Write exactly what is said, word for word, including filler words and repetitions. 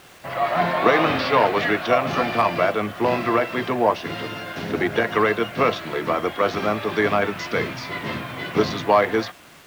Raymond Shaw was returned from combat and flown directly to Washington to be decorated personally by the President of the United States. This is why his